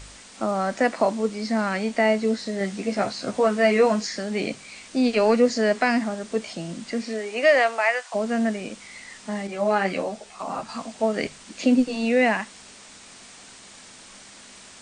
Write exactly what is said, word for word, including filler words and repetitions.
呃，在跑步机上一待就是一个小时，或者在游泳池里一游就是半个小时不停，就是一个人埋着头在那里，啊、呃、游啊游，跑啊跑，或者听听音乐啊。